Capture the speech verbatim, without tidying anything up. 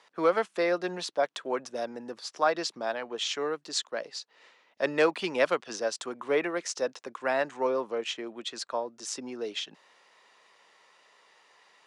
Whoever failed in respect towards them in the slightest manner was sure of disgrace, and no king ever possessed to a greater extent the grand royal virtue which is called dissimulation.